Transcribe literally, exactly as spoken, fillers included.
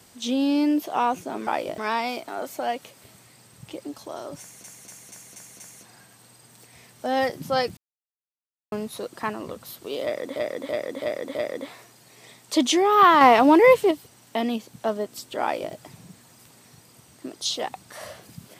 Jeans, awesome, right? Right? I was like getting close, but it's like, so it kind of looks weird. Haired, haired, haired, haired. To dry. I wonder if, if any of it's dry yet. Let me check.